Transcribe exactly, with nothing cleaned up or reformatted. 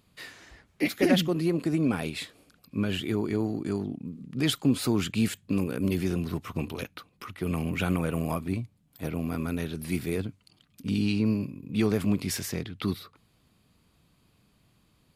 Se calhar escondia um bocadinho mais. Mas eu, eu, eu desde que começou os gift, a minha vida mudou por completo. Porque eu não, já não era um hobby, era uma maneira de viver. E, e eu levo muito isso a sério, tudo.